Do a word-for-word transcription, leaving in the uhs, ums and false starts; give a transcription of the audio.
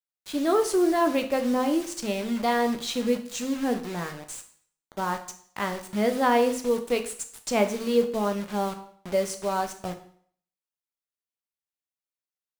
She no sooner recognized him than she withdrew her glance. But as his eyes were fixed steadily upon her, this was a